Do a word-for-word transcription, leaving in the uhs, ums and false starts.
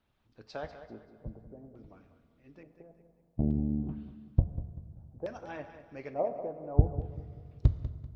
attack with, on the string with my index here. Then I make another seven note